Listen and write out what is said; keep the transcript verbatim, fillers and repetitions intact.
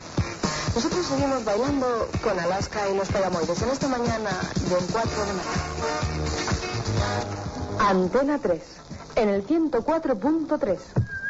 Nosotros seguimos bailando con Alaska y los Pegamoides en esta mañana del cuatro de mayo. Antena tres, en el ciento cuatro punto tres.